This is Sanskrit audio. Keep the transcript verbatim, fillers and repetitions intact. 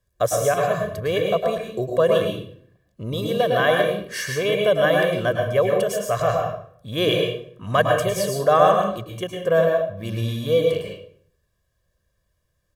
अस्याः द्वे अपि उपरि नीलनैल् श्वेतनैल् नद्यौ च स्तः, ये मध्यसूडान् इत्यत्र विलीयेते।